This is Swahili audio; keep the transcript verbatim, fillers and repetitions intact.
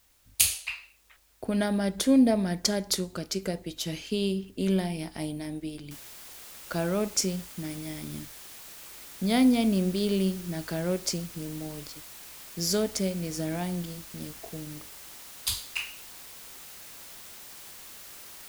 Kuna matunda matatu katika picha hii ila ya aina mbili, karoti na nyanya. Nyanya ni mbili na karoti ni moja. Zote ni za rangi nyekundu.